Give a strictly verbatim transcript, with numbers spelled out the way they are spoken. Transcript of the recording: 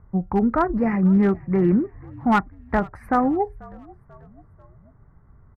cũng có vài nhược điểm hoặc tật xấu.